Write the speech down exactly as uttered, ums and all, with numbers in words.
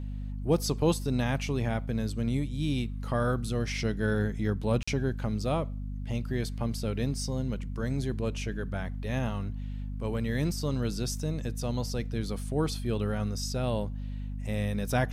what's supposed to naturally happen is when you eat carbs or sugar, your blood sugar comes up, pancreas pumps out insulin, which brings your blood sugar back down. But when you're insulin resistant, it's almost like there's a force field around the cell, and it's actually